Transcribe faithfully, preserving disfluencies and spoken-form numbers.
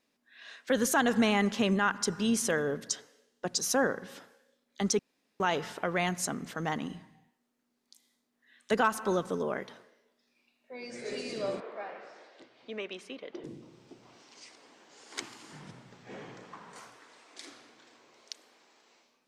For the Son of Man came not to be served, but to serve, and to give life a ransom for many. The Gospel of the Lord. Praise to you, O Christ. You may be seated.